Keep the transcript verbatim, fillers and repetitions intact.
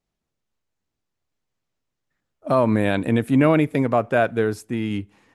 Oh man. And if you know anything about that, there's the